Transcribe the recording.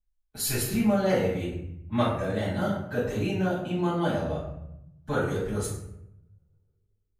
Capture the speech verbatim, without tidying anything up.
Сестри Малееви – Магдалена, Катерина и Мануела. първи април